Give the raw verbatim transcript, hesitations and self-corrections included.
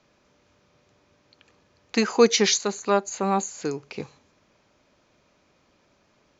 ты хочешь сослаться на ссылки